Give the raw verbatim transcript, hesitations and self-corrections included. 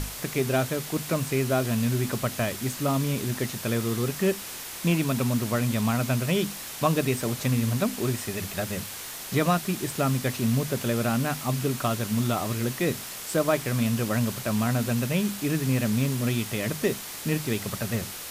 க்கு எதிராக குற்றம் செய்ததாக நிரூபிக்கப்பட்ட இஸ்லாமிய எதிர்க்கட்சித் தலைவர் ஒருவருக்கு நீதிமன்றம் ஒன்று வழங்கிய மரண தண்டனையை வங்கதேச உச்சநீதிமன்றம் உறுதி செய்திருக்கிறது. ஜமாத்தி இஸ்லாமி கட்சியின் மூத்த தலைவரான அப்துல் காதர் முல்லா அவர்களுக்கு செவ்வாய்க்கிழமை அன்று வழங்கப்பட்ட மரண தண்டனை இறுதி நேர மேன்முறையீட்டை அடுத்து நிறுத்தி வைக்கப்பட்டது.